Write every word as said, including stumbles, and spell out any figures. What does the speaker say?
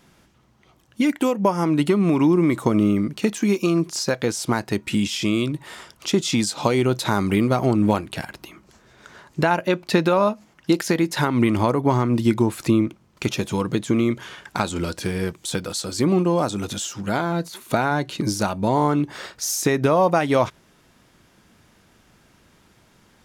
یک دور با همدیگه مرور میکنیم که توی این سه قسمت پیشین چه چیزهایی رو تمرین و عنوان کردیم. در ابتدا یک سری تمرین ها رو با همدیگه گفتیم که چطور بتونیم عضلات صداسازیمون رو، عضلات صورت، فک، زبان، صدا و یا